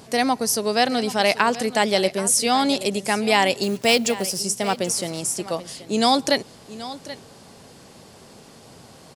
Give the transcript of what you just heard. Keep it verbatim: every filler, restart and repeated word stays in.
Chiederemo a questo governo di fare altri tagli alle pensioni e di cambiare in peggio questo sistema pensionistico. Inoltre, inoltre